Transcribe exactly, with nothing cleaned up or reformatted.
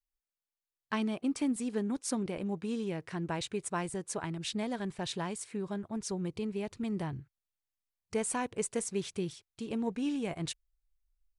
Eine intensive Nutzung der Immobilie kann beispielsweise zu einem schnelleren Verschleiß führen und somit den Wert mindern. Deshalb ist es wichtig, die Immobilie entsprechend